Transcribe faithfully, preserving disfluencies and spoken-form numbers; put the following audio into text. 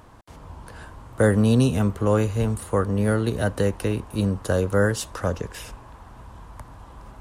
Bernini employed him for nearly a decade in diverse projects.